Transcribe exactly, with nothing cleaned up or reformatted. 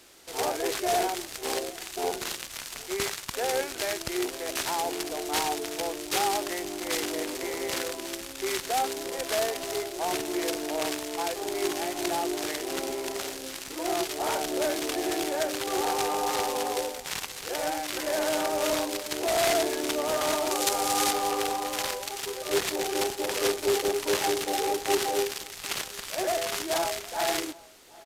Istället inte automatpåslaget egen del. Sidan är väl till papper och alltid en labbredning. Från papper till en bra, den blir för bra.